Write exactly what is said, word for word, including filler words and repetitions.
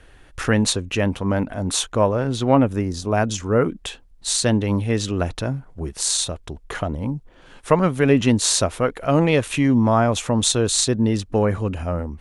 Prince of gentlemen and scholars, one of these lads wrote, sending his letter, with subtle cunning, from a village in Suffolk, only a few miles from Sir Sidney's boyhood home.